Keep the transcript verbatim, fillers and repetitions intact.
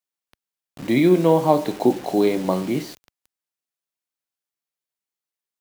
Do you know how to cook Kueh Manggis